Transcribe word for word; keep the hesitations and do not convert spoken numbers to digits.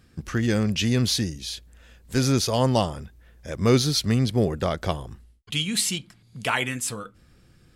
and pre-owned G M Cs. Visit us online at moses means more dot com. Do you seek guidance or